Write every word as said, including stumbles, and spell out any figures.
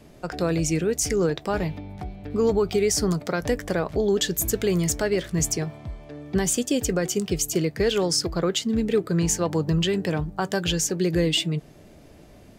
актуализирует силуэт пары. Глубокий рисунок протектора улучшит сцепление с поверхностью. Носите эти ботинки в стиле casual с укороченными брюками и свободным джемпером, а также с облегающими.